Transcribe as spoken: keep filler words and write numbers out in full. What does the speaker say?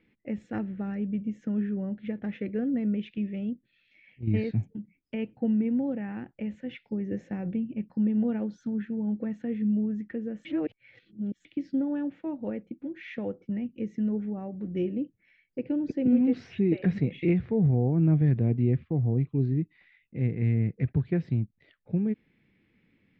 essa vibe de São João, que já tá chegando, né, mês que vem, é, Isso. assim, é comemorar essas coisas, sabe? É comemorar o São João com essas músicas assim. Eu acho que isso não é um forró, é tipo um shot, né? Esse novo álbum dele. É que eu não sei muito Não esses sei, assim, termos. é forró, na verdade, é forró, inclusive, é, é, é porque, assim, como